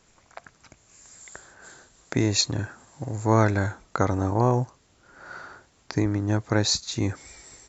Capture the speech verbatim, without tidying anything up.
песня валя карнавал ты меня прости